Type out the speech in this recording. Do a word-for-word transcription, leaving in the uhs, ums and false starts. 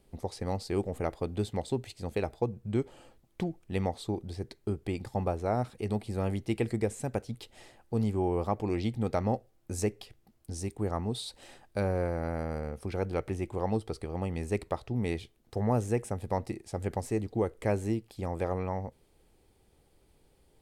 Donc forcément, c'est eux qui ont fait la prod de ce morceau, puisqu'ils ont fait la prod de tous les morceaux de cette E P Grand Bazar. Et donc, ils ont invité quelques gars sympathiques au niveau rapologique, notamment Zek, Zekou Ramos. Euh, faut que j'arrête de l'appeler Zekou Ramos parce que vraiment, il met Zek partout. Mais pour moi, Zek, ça me fait penser, ça me fait penser du coup à Kazé qui en verlan...